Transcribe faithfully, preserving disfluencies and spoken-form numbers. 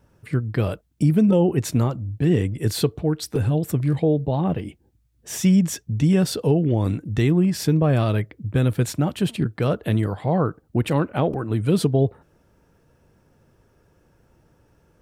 of your gut. Even though it's not big, it supports the health of your whole body. Seed's D S O one Daily Synbiotic benefits not just your gut and your heart, which aren't outwardly visible,